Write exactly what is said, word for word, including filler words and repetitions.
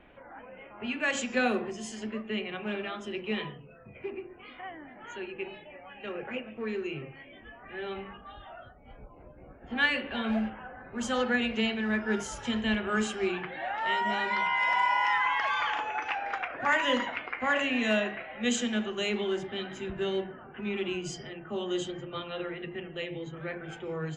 But you guys should go, because this is a good thing, and I'm going to announce it again. So you can know it right before you leave. Um, tonight, um, we're celebrating Damon Records' tenth anniversary, and um, part of the, part of the uh, mission of the label has been to build communities and coalitions among other independent labels and record stores.